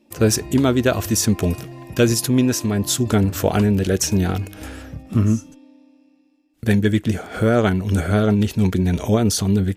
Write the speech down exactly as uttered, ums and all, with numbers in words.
Das ist immer wieder auf diesen Punkt. Das ist zumindest mein Zugang, vor allem in den letzten Jahren. Mhm. Wenn wir wirklich hören und hören nicht nur mit den Ohren, sondern wir